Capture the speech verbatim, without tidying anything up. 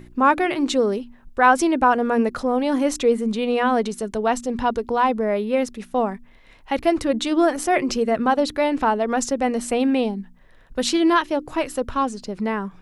Margaret and Julie, browsing about among the colonial histories and genealogies of the Weston Public Library years before, had come to a jubilant certainty that Mother's grandfather must have been the same man, but she did not feel quite so positive now.